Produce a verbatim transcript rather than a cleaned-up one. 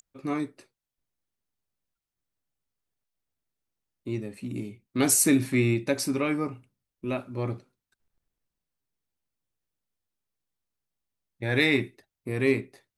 نايت. ايه ده، في ايه؟ مثل في تاكسي درايفر؟ لا برضه. يا ريت يا ريت.